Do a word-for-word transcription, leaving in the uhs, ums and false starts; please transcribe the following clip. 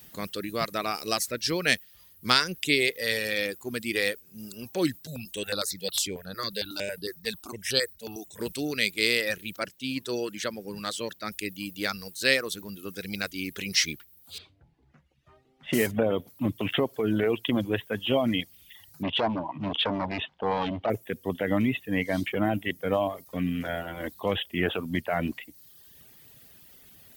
quanto riguarda la, la stagione, ma anche eh, come dire un po' il punto della situazione, no? del, de, del progetto Crotone che è ripartito, diciamo, con una sorta anche di, di anno zero secondo determinati principi. Sì, è vero, purtroppo le ultime due stagioni non ci hanno, non ci hanno visto in parte protagonisti nei campionati, però con eh, costi esorbitanti.